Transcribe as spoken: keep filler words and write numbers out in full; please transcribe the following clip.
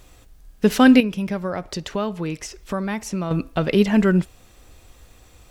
The funding can cover up to twelve weeks for a maximum of eight hundred